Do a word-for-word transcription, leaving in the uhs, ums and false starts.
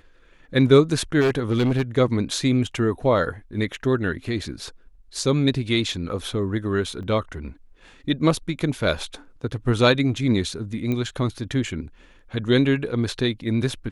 And though the spirit of a limited government seems to require, in extraordinary cases, some mitigation of so rigorous a doctrine, it must be confessed that the presiding genius of the English Constitution had rendered a mistake in this particular